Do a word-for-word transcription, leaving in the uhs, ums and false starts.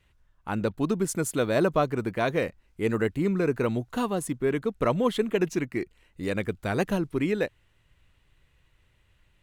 அந்த புது பிசினஸ்ல வேல பாக்கறதுக்காக என்னோட டீம்ல இருக்குற முக்காவாசி பேருக்கு பிரமோஷன் கிடைச்சிருக்கு, எனக்கு தல கால் புரியல.